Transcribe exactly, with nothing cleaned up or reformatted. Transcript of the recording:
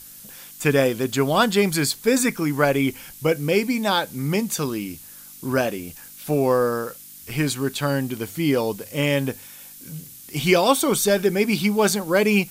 today, that Ja'Wuan James is physically ready, but maybe not mentally ready for his return to the field. And he also said that maybe he wasn't ready